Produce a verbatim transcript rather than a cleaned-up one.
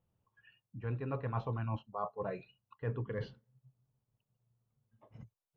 Yo entiendo que más o menos va por ahí. ¿Qué tú crees?